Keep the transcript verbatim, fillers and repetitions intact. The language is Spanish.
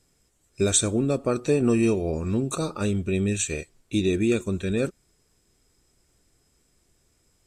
La segunda parte no llegó nunca a imprimirse y debía contener